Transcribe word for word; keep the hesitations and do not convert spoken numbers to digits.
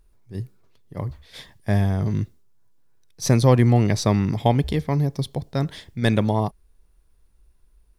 vi, jag. Um, sen så har det ju många som har mycket erfarenhet av sporten, men de har